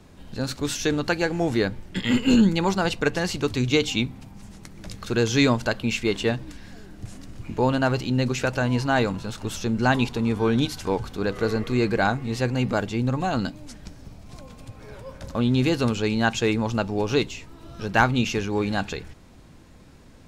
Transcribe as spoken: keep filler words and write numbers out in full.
W związku z czym, no tak jak mówię, nie można mieć pretensji do tych dzieci, które żyją w takim świecie, bo one nawet innego świata nie znają, w związku z czym dla nich to niewolnictwo, które prezentuje gra, jest jak najbardziej normalne. Oni nie wiedzą, że inaczej można było żyć, że dawniej się żyło inaczej.